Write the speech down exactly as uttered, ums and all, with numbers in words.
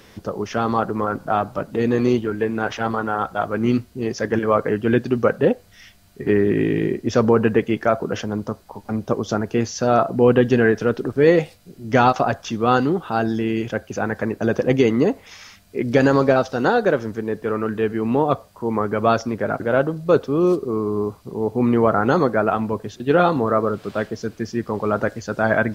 ta'u shaamaadhumaan dhaabbadheenanii ijoolleen shaamaa na dhaabaniin sagalee waaqayyo ijoolleetti dubbadhe. Isa booda daqiiqaa kudha shanan tokko kan ta'u sana keessa booda jenereetiratu dhufee gaafa achi baanu haalli rakkisaan akka inni dhalate dhageenye. Ganama gaaftanaa gara Finfinneetti yeroo ol deebi'u immoo akkuma gabaasni garaagaraa dubbatu humni waraanaa magaalaa Amboo keessa jira. Mooraa barattootaa keessattis konkolaataa keessa taa'ee argina.